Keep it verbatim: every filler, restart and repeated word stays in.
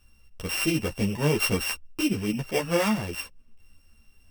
to see the thing grow so speedily before her eyes.